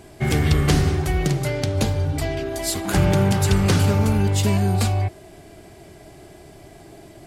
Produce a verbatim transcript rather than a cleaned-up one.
So come on, take your chance.